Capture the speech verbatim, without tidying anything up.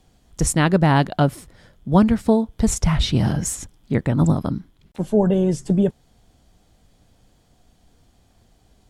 to snag a bag of wonderful pistachios. You're going to love them. For four days to be a